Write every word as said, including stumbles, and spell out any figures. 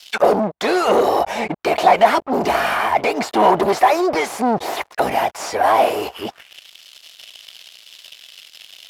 Und du, der kleine Happen da, denkst du, du bist ein Bissen oder zwei?